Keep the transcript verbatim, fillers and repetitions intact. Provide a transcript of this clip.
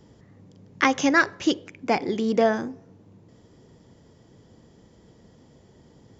I cannot pick that leader.